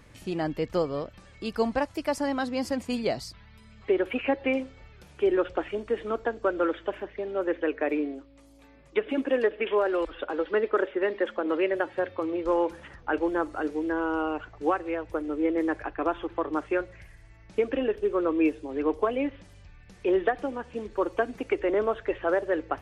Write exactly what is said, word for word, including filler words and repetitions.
sin ante todo, y con prácticas además bien sencillas. Pero fíjate que los pacientes notan cuando lo estás haciendo desde el cariño. Yo siempre les digo a los a los médicos residentes cuando vienen a hacer conmigo alguna alguna guardia, cuando vienen a acabar su formación, siempre les digo lo mismo. Digo, ¿cuál es el dato más importante que tenemos que saber del paciente?